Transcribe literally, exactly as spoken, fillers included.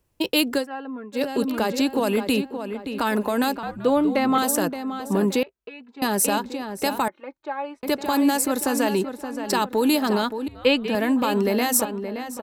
एक गजाल म्हणजे उदकाची क्वालिटी काणकोणांत दोन डॅमां आसात म्हणजे एक जे आसा त्या फाटल्या चाळीस ते पन्नास वर्सां जालीं चापोली हांगा एक धरण बांदलेलें आसा